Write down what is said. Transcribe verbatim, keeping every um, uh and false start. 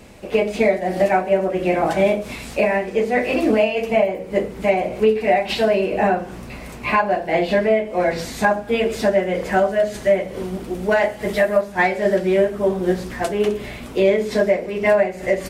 it gets here, then, then I'll be able to get on it. And is there any way that that, that we could actually um, have a measurement or something so that it tells us that what the general size of the vehicle who's coming is, so that we know as, as